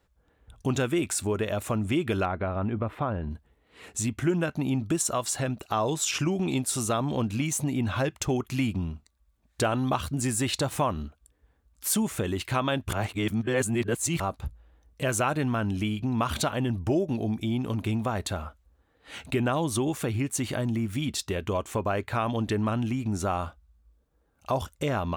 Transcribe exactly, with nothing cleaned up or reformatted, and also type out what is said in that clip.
Unterwegs wurde er von Wegelagerern überfallen. Sie plünderten ihn bis aufs Hemd aus, schlugen ihn zusammen und ließen ihn halbtot liegen. Dann machten sie sich davon. Zufällig kam ein Brechgebenbesen ab. Er sah den Mann liegen, machte einen Bogen um ihn und ging weiter. Genau so verhielt sich ein Levit, der dort vorbeikam und den Mann liegen sah. Auch er